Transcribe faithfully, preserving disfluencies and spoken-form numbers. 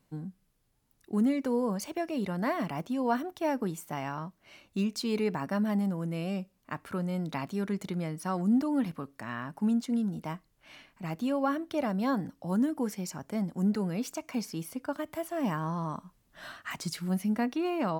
음. 오늘도 새벽에 일어나 라디오와 함께하고 있어요. 일주일을 마감하는 오늘, 앞으로는 라디오를 들으면서 운동을 해볼까 고민 중입니다. 라디오와 함께라면 어느 곳에서든 운동을 시작할 수 있을 것 같아서요. 아주 좋은 생각이에요.